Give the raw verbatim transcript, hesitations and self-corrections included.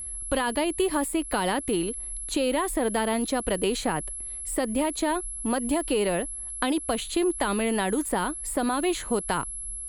प्रागैतिहासिक काळातील चेरा सरदारांच्या प्रदेशात सध्याच्या मध्य केरळ आणि पश्चिम तामिळनाडूचा समावेश होता.